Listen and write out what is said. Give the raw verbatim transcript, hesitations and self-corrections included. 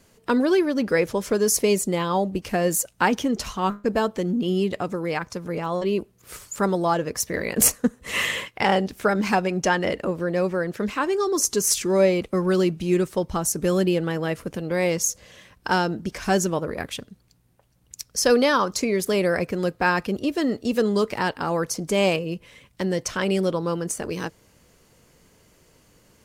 I'm really, really grateful for this phase now because I can talk about the need of a reactive reality from a lot of experience and from having done it over and over and from having almost destroyed a really beautiful possibility in my life with Andres um, because of all the reaction. So now, two years later, I can look back and even even look at our today and the tiny little moments that we have